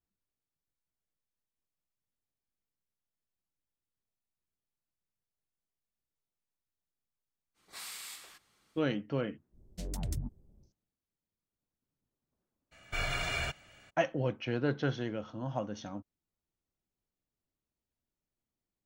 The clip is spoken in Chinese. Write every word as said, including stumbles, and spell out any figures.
对对，哎，我觉得这是一个很好的想法。